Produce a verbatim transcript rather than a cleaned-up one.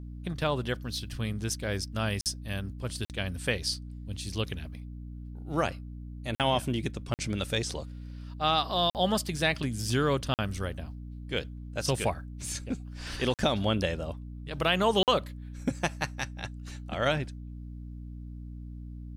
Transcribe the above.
I can tell the difference between this guy's nice and punch this guy in the face when she's looking at me. Right. And how often do you get the punch him in the face look? Uh, uh, almost exactly zero times right now. Good. That's so good. far. Yeah. It'll come one day, though. Yeah, but I know the look. All right.